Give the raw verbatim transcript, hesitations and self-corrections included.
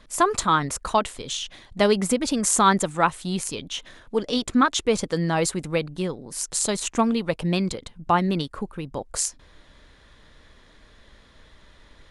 Sometimes codfish, though exhibiting signs of rough usage, will eat much better than those with red gills, so strongly recommended by many cookery books.